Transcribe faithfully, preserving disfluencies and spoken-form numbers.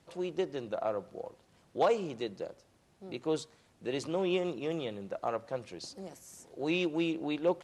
what we did in the Arab world. Why he did that? Mm. Because there is no un union in the Arab countries. Yes. We, we, we look